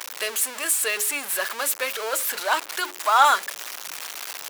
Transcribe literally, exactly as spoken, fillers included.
तम सिंदिस सरसी जख्मस पेट ओस रत पाक